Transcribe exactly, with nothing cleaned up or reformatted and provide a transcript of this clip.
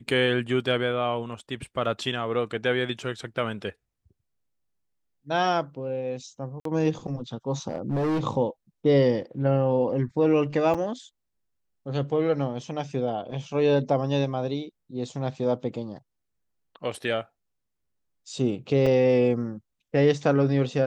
Que el Yu te había dado unos tips para China, bro. ¿Qué te había dicho exactamente? Nada, pues tampoco me dijo mucha cosa. Me dijo que lo- el pueblo al que vamos, pues el pueblo no, es una ciudad, es rollo del tamaño de Madrid y es una ciudad pequeña. Hostia. Sí, que, mm, que ahí está la universidad